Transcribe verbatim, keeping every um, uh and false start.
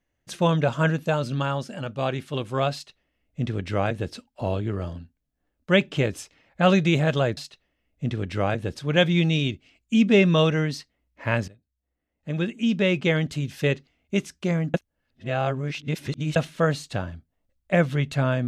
transformed one hundred thousand miles and a body full of rust into a drive that's all your own. Brake kits, L E D headlights into a drive that's whatever you need. eBay Motors has it. And with eBay Guaranteed Fit, it's guaranteed the first time, every time.